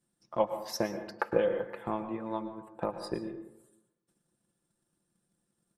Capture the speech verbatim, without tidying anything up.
of Saint Clair County along with Pell City.